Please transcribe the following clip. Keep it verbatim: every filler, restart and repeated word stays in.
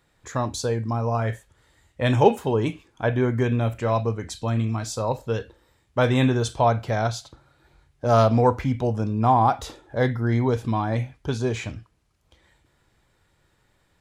Trump saved my life. And hopefully I do a good enough job of explaining myself that by the end of this podcast, uh, more people than not agree with my position.